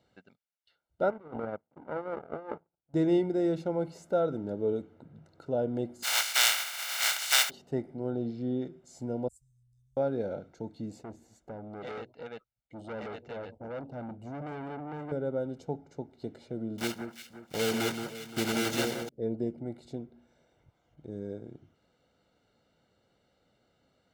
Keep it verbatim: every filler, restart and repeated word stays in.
dedim. Ben de öyle yaptım ama o deneyimi de yaşamak isterdim ya, böyle Climax teknoloji sineması var ya, çok iyi ses sistemleri, Evet, evet, güzel evet, ekran evet. falan. Yani Dune evrenine göre bence çok çok yakışabilecek o evreni deneyimi elde etmek için e,